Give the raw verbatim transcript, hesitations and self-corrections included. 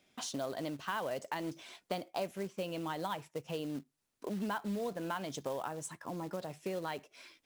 professional and empowered. And then everything in my life became ma- more than manageable. I was like, oh my God, I feel like